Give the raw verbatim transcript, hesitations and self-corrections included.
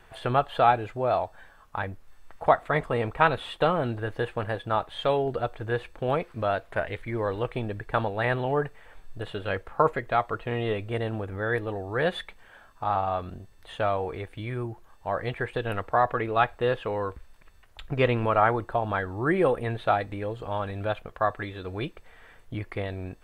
some upside as well. I'm quite frankly am kind of stunned that this one has not sold up to this point, but uh, if you are looking to become a landlord, this is a perfect opportunity to get in with very little risk. Um, so if you are interested in a property like this, or getting what I would call my real inside deals on investment properties of the week, you can